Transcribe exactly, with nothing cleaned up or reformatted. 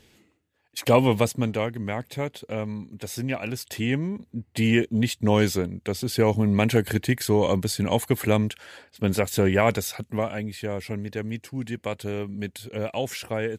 Ich glaube, was man da gemerkt hat, ähm, das sind ja alles Themen, die nicht neu sind. Das ist ja auch in mancher Kritik so ein bisschen aufgeflammt, dass man sagt so, ja, das hatten wir eigentlich ja schon mit der MeToo-Debatte, mit äh, Aufschrei et